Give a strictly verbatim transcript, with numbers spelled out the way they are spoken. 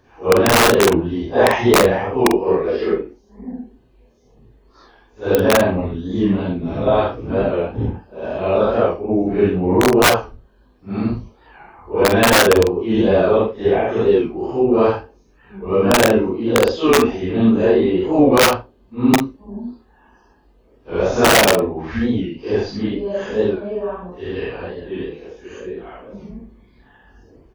وندعو لتحيا حقوق الرجل. سلام لمن رفقوا بالمروءة ونادوا إلى ربط عقد الأخوة ومالوا إلى الصلح من غير قوة فساروا في كسب خير